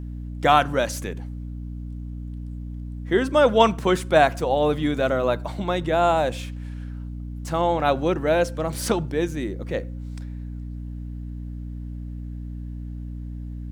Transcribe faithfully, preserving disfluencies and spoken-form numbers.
God rested. Here's my one pushback to all of you that are like, oh my gosh, Tone, I would rest, but I'm so busy. Okay.